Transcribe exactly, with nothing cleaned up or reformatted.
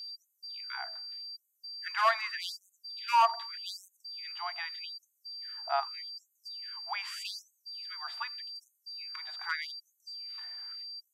back. And during these we talked, we enjoyed getting to know. Uh, we, we were sleeping. We just kind of